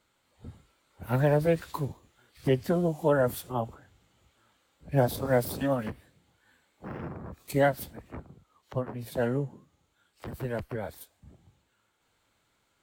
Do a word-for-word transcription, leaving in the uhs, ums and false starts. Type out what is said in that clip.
Agradezco de todo corazón las oraciones que hacen por mi salud desde la plaza.